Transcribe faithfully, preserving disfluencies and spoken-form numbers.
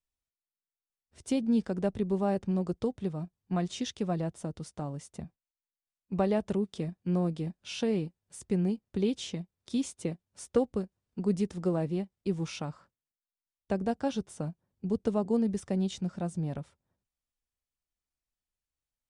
В те дни, когда прибывает много топлива, мальчишки валятся от усталости. Болят руки, ноги, шеи, спины, плечи, кисти, стопы, гудит в голове и в ушах. Тогда кажется, будто вагоны бесконечных размеров.